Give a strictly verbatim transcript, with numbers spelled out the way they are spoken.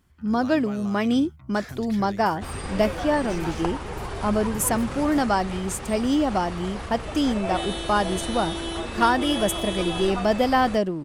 ಮಗಳು ಮಣಿ ಮತ್ತು ಮಗ ದಹ್ಯಾರೊಂದಿಗೆ, ಅವರು ಸಂಪೂರ್ಣವಾಗಿ ಸ್ಥಳೀಯವಾಗಿ ಹತ್ತಿಯಿಂದ ಉತ್ಪಾದಿಸುವ ಖಾದಿ ವಸ್ತ್ರಗಳಿಗೆ ಬದಲಾದರು.